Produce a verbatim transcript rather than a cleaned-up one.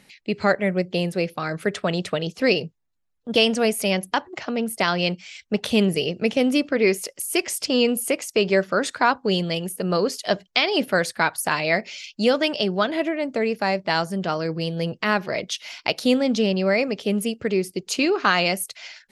We partnered with Gainesway Farm for twenty twenty-three. Gainesway stands up-and-coming stallion, McKinsey. McKinsey produced sixteen six-figure first-crop weanlings, the most of any first-crop sire, yielding a one hundred thirty-five thousand dollars weanling average. At Keeneland January, McKinsey produced the two highest